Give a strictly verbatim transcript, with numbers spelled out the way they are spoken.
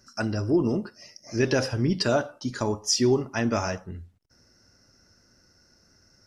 An der Wohnung wird der Vermieter die Kaution einbehalten.